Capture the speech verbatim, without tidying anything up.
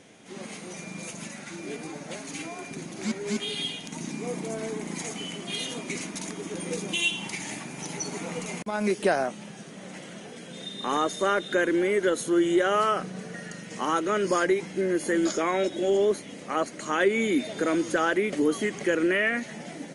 मांगे क्या है? आशा कर्मी, रसोईया, आंगनबाड़ी सेविकाओं को अस्थायी कर्मचारी घोषित करने